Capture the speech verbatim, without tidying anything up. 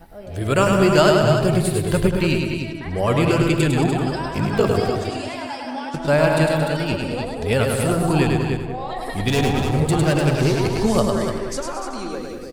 వివరాల మీద ఇంతటి శ్రద్ధ పెట్టి మాడ్యులర్ కిచెన్ ఇంత తయారు చేస్తానని నేను అస్సలు అనుకోలేదు. ఇది నేను ఊహించిన దానికంటే ఎక్కువ.